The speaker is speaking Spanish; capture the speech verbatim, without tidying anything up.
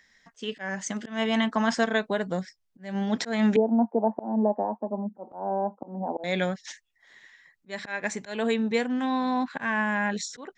Chicas, siempre me vienen como esos recuerdos de muchos inviernos que pasaba en la casa con mis papás, con mis abuelos. Viajaba casi todos los inviernos al sur